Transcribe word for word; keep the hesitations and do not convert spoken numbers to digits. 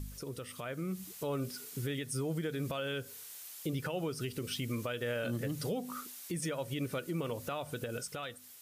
zu unterschreiben und will jetzt so wieder den Ball in die Cowboys-Richtung schieben, weil der, mhm. der Druck ist ja auf jeden Fall immer noch da für Dallas. Klar, jetzt